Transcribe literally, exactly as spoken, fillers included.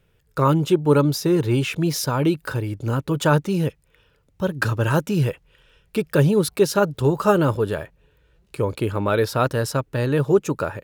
कांचीपुरम से रेशमी साड़ी खरीदना तो चाहती है पर घबराती है कि कहीं उसके साथ धोखा न हो जाए क्योंकि हमारे साथ ऐसा पहले हो चुका है।